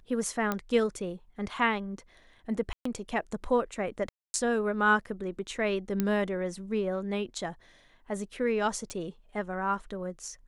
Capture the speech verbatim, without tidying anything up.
He was found guilty and hanged, and the painter kept the portrait that so remarkably betrayed the murderer's real nature as a curiosity ever afterwards.